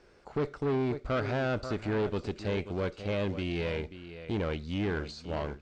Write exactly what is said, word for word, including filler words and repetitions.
quickly, perhaps if you're able to take what can be a, you know, a years long